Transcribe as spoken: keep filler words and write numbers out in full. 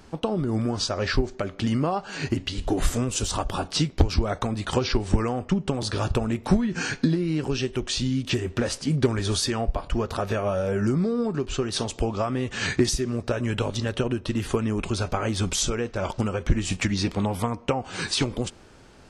mais au moins ça réchauffe pas le climat, et puis qu'au fond ce sera pratique pour jouer à Candy Crush au volant tout en se grattant les couilles, les rejets toxiques et les plastiques dans les océans partout à travers le monde, l'obsolescence programmée et ces montagnes d'ordinateurs, de téléphones et autres appareils obsolètes alors qu'on aurait pu les utiliser pendant vingt ans si on construisait